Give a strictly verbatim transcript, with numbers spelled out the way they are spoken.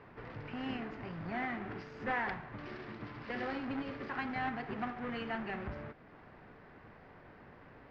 Eh, sa yan. Isa. Dalawa yung binili ko sa kanya, ba't ibang kulay lang, guys?